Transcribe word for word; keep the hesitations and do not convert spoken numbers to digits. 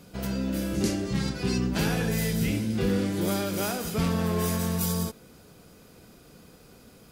Allez vite, soir avant.